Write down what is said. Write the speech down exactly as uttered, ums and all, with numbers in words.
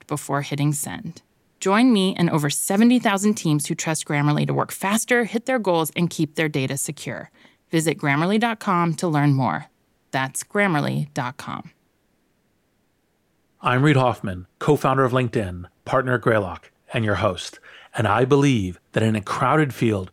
before hitting send. Join me and over seventy thousand teams who trust Grammarly to work faster, hit their goals, and keep their data secure. Visit Grammarly dot com to learn more. That's Grammarly dot com. I'm Reid Hoffman, co-founder of LinkedIn, partner at Greylock, and your host. And I believe that in a crowded field,